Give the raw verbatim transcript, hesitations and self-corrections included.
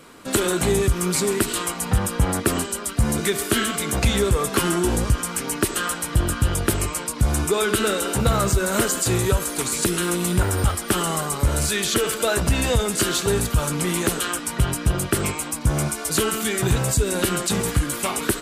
Begeben sich gefügige Kur. Goldene Nase heißt sie auf der Szene. Sie schifft bei dir und sie schläft bei mir. So viel Hitze im Tiefkühlfach.